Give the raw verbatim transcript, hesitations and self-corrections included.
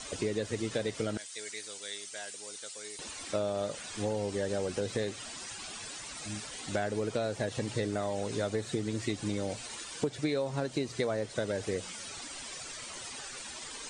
है, जैसे कि करिकुलम एक्टिविटीज़ हो गई, बैट बॉल का कोई आ, वो हो गया, क्या बोलते हैं उसे, बैट बॉल का सेशन खेलना हो या फिर स्विमिंग सीखनी हो, कुछ भी हो, हर चीज़ के बाद एक्स्ट्रा पैसे।